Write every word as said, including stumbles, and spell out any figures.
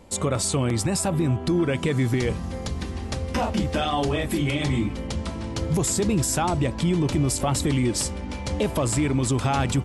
Os corações nessa aventura quer viver. Capital F M. Você bem sabe aquilo que nos faz feliz. É fazermos o rádio